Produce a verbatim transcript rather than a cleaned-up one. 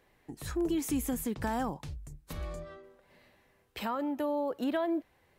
숨길 수 있었을까요? 변도 이런